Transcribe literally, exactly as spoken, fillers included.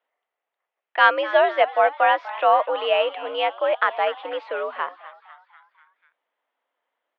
কামিজৰ জেপৰ পৰা ষ্ট্ৰ উলিয়াই ধুনীয়াকৈ আটাইখিনি চুৰুহা